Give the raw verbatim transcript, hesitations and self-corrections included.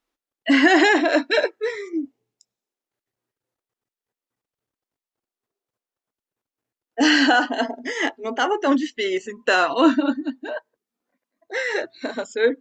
Não estava tão difícil, então. Acertou.